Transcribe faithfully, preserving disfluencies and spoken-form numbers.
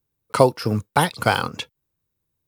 cultural background.